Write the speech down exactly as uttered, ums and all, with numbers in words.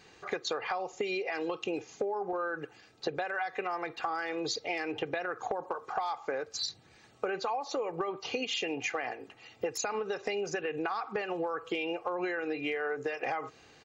Markets are healthy and looking forward to better economic times and to better corporate profits. But it's also a rotation trend. It's some of the things that had not been working earlier in the year that have